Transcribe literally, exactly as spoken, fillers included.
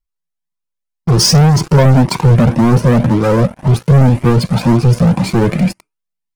Els cent esplèndids compartidors de la privada mostren el que els passadissos de la Passió de Crist.